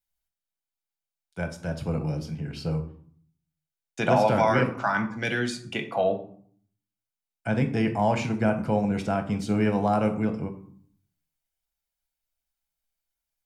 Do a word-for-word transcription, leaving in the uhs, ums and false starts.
That's that's what it was in here. So did all of our have, crime committers get coal? I think they all should have gotten coal in their stockings. So we have a lot of. We'll,